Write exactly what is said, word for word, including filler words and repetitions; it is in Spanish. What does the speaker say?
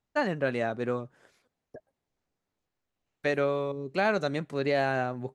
tal en realidad, pero, pero claro, también podría